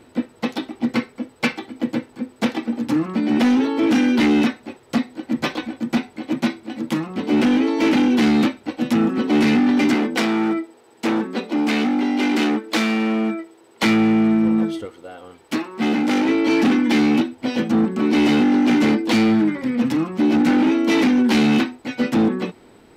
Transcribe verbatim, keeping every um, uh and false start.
Stroke for that one.